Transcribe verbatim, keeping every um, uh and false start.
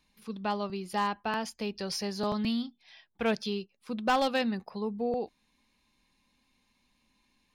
futbalový zápas tejto sezóny proti futbalovému klubu